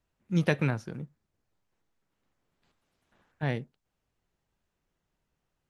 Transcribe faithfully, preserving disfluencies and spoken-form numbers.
二択なんですよね。はい。